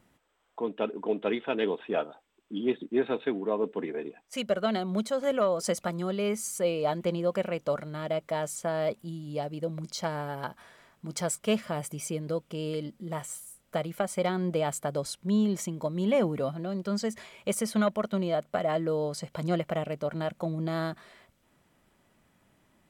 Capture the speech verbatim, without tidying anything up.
con, tar con tarifa negociada. Y es, y es asegurado por Iberia. Sí, perdona, muchos de los españoles eh, han tenido que retornar a casa y ha habido mucha, muchas quejas diciendo que las tarifas eran de hasta dos mil, cinco mil euros, ¿no? Entonces, esa es una oportunidad para los españoles para retornar con una